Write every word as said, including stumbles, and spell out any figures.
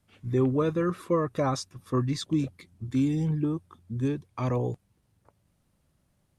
The weather forecast for this week didn't look good at all.